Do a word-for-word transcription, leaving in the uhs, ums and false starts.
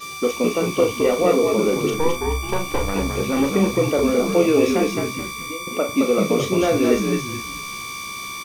Los contactos de Aguado con el P P son permanentes. La moción cuenta con el apoyo de Sánchez y ha impartido la consigna de